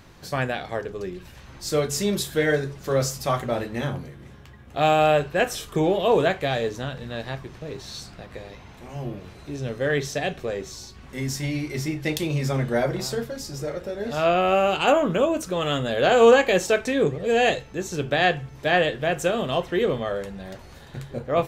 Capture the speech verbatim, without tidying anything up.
I find that hard to believe. So it seems fair for us to talk about it now, maybe. Uh, that's cool. Oh, that guy is not in a happy place. That guy. Oh. He's in a very sad place. Is he is he thinking he's on a gravity surface? Is that what that is? Uh, I don't know what's going on there. That, oh, that guy's stuck too. Look at that. This is a bad bad bad zone. All three of them are in there. They're all